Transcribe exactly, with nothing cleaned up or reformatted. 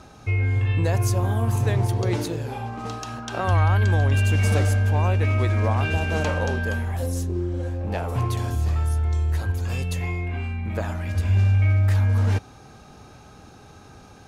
That's all things we do. Our animal instincts exploded with roundabout orders. Narrow truths, completely, verity, concrete.